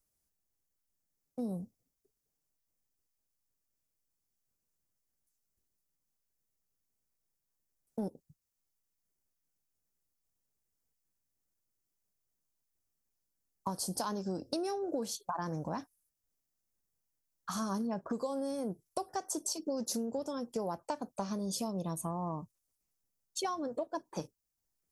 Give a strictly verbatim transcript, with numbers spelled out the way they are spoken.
응. 응. 아, 진짜? 아니, 그, 임용고시 말하는 거야? 아, 아니야. 그거는 똑같이 치고 중고등학교 왔다 갔다 하는 시험이라서 시험은 똑같아.